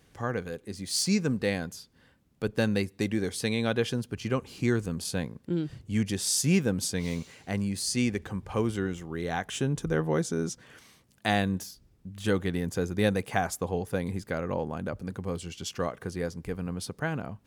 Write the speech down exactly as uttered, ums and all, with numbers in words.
part of it is you see them dance, but then they, they do their singing auditions, but you don't hear them sing. Mm. You just see them singing, and you see the composer's reaction to their voices. And Joe Gideon says at the end they cast the whole thing. He's got it all lined up, and the composer's distraught because he hasn't given him a soprano.